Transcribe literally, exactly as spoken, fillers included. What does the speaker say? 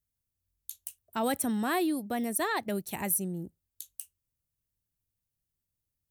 A watan Mayu bana za a ɗauki azumi.